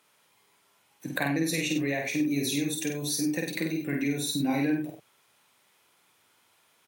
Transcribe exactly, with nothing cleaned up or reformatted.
The condensation reaction is used to synthetically produce nylon